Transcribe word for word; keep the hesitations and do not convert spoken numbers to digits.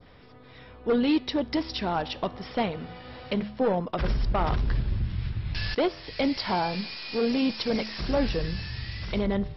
will lead to a discharge of the same in form of a spark. This, in turn, will lead to an explosion in an